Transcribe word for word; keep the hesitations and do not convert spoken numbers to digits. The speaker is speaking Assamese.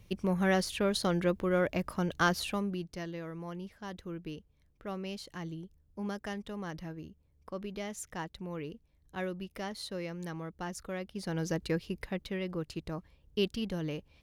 মহাৰাষ্ট্ৰৰ চন্দ্ৰপুৰৰ এখন আশ্ৰম বিদ্যালয়ৰ মনীষা ধুৰবে, প্ৰমেশ আলী, উমাকান্ত মাধাৱী, কবিদাস কাটমোড়ে আৰু বিকাশ সোয়ম নামৰ পাঁচগৰাকী জনজাতীয় শিক্ষাৰ্থীৰে গঠিত এটি দলে